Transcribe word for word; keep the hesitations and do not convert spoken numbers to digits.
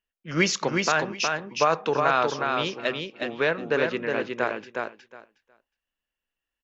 Lluís Companys va tornar a assumir el govern de la Generalitat.